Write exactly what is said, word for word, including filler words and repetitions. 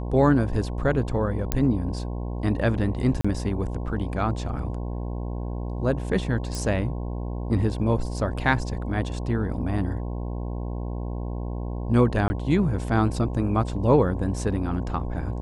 born of his predatory opinions and evident intimacy with the pretty godchild, led Fisher to say, in his most sarcastic magisterial manner, "No doubt you have found something much lower than sitting on a top hat."